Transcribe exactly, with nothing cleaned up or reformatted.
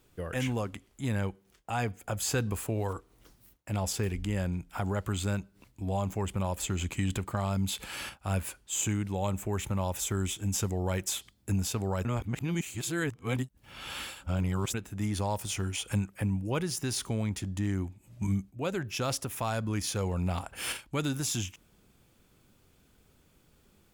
And look, you know, I've I've said before, and I'll say it again, I represent law enforcement officers accused of crimes. I've sued law enforcement officers in civil rights in the civil rights. And you're it to these officers, and and what is this going to do, whether justifiably so or not, whether this is